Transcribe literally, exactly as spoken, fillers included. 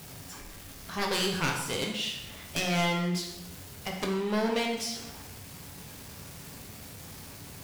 Holly hostage, and at the moment